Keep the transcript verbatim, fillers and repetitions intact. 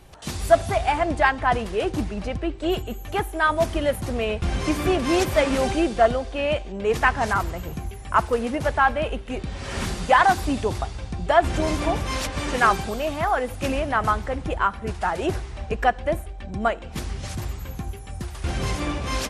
सबसे अहम जानकारी ये कि बीजेपी की इक्कीस नामों की लिस्ट में किसी भी सहयोगी दलों के नेता का नाम नहीं है। आपको ये भी बता दें, ग्यारह सीटों पर दस जून को चुनाव होने हैं और इसके लिए नामांकन की आखिरी तारीख इकतीस मई है।